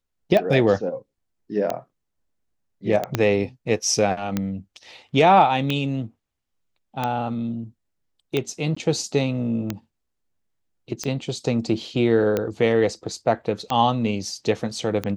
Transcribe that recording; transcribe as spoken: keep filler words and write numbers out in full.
Yeah, correct? They were. So, yeah. Yeah, yeah, they it's um yeah, I mean um it's interesting it's interesting to hear various perspectives on these different sort of